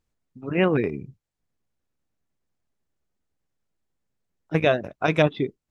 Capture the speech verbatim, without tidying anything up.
Really? I got I got you.